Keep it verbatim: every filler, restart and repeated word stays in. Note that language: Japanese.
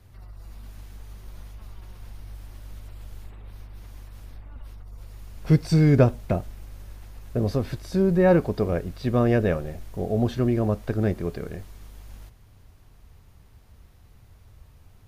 普通だった。でもそれ普通であることが一番嫌だよね。こう面白みが全くないってことよね。